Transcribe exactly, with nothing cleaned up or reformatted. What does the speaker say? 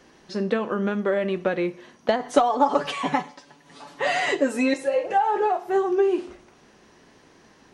and don't remember anybody, that's all I'll get. As you say, no, don't film me.